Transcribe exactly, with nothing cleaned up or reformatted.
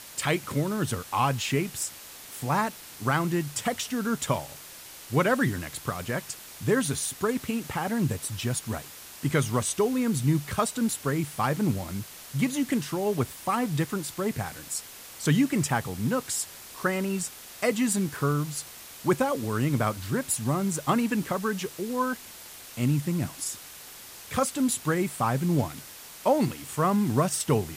Tight corners or odd shapes? Flat, rounded, textured, or tall? Whatever your next project, there's a spray paint pattern that's just right. Because Rust-Oleum's new Custom Spray five in one gives you control with five different spray patterns. So you can tackle nooks, crannies, edges, and curves without worrying about drips, runs, uneven coverage, or anything else. Custom Spray five in one. Only from Rust-Oleum.